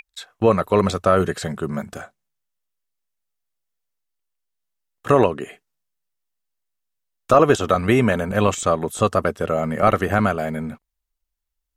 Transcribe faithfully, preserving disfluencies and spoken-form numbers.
vuonna kolmesataayhdeksänkymmentä. Prologi. Talvisodan viimeinen elossa ollut sotaveteraani Arvi Hämäläinen